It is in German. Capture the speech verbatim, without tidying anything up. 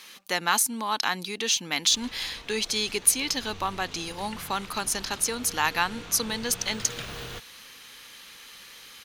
Der Massenmord an jüdischen Menschen durch die gezieltere Bombardierung von Konzentrationslagern, zumindest in